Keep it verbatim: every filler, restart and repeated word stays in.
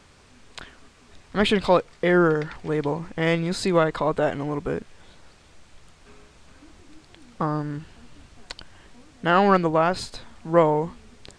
I'm actually gonna call it error label, and you'll see why I call it that in a little bit. Um, now we're on the last row,